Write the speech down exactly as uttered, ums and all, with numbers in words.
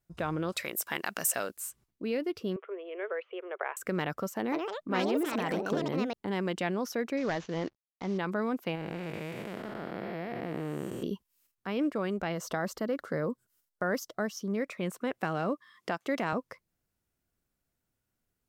abdominal transplant episodes. We are the team from the University of Nebraska Medical Center. My name is Maddie Clinton, and I'm a general surgery resident and number one fan. I am joined by a star-studded crew. First, our senior transplant fellow, Doctor Dauk.